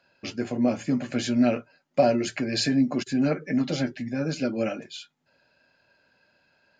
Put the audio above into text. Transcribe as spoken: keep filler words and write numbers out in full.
de formación profesional para los que deseen incursionar en otras actividades laborales.